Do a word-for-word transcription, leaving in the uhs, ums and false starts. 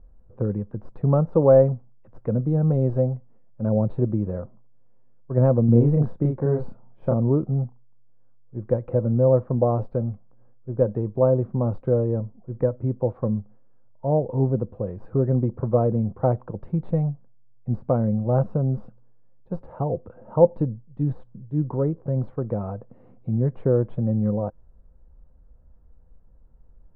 thirtieth. It's two months away. It's going to be amazing, and I want you to be there. We're going to have amazing speakers. Sean Wooten. We've got Kevin Miller from Boston. We've got Dave Bliley from Australia. We've got people from all over the place who are going to be providing practical teaching, inspiring lessons, just help. Help to do, do great things for God in your church and in your life.